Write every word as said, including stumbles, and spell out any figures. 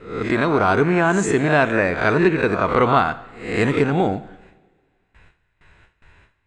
ஒரு அருமையான செமினார்ல கலந்துகிட்டதுக்கு அப்புறமா எனக்கு என்னமோ